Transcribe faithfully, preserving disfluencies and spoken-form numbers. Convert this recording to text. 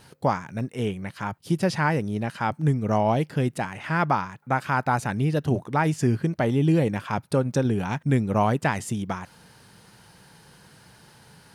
กว่านั่นเองนะครับคิดช้าๆอย่างนี้นะครับหนึ่งร้อยเคยจ่ายห้าบาทราคาตราสารหนี้จะถูกไล่ซื้อขึ้นไปเรื่อยๆนะครับจนจะเหลือหนึ่งร้อยจ่ายสี่บาท